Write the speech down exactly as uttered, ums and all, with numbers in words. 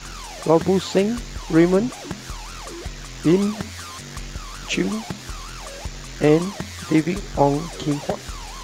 Galbu-Singh, Raymond, Lim Chew, and David Ong Kim Huat.